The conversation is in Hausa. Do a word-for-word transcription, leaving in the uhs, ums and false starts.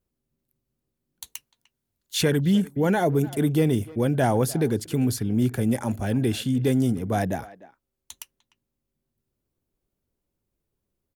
Carbi wani abin ƙirge ne wanda wasu daga cikin musulmi kan yi amfani da shi don yin ibada.